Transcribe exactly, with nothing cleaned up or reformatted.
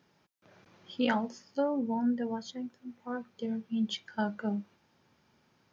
He also won the Washington Park Derby in Chicago.